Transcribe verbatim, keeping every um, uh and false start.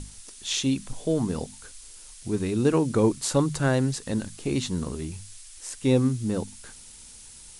sheep whole milk, with a little goat sometimes and occasionally skim milk.